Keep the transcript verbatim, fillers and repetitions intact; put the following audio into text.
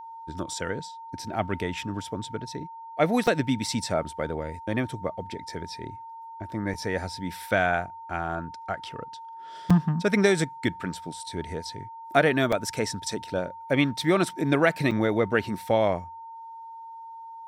is not serious. It's an abrogation of responsibility. I've always liked the B B C terms, by the way. They never talk about objectivity. I think they say it has to be fair and accurate. Mm-hmm. So I think those are good principles to adhere to. I don't know about this case in particular. I mean, to be honest, in The Reckoning, we're, we're breaking far